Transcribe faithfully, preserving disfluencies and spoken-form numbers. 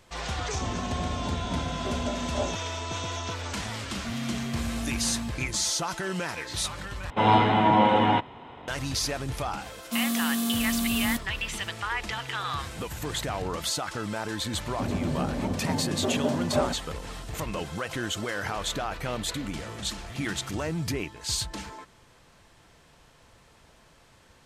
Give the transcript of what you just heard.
This is Soccer Matters. ninety-seven point five. And on E S P N ninety-seven point five dot com. The first hour of Soccer Matters is brought to you by Texas Children's Hospital. From the Renters Warehouse dot com studios, here's Glenn Davis.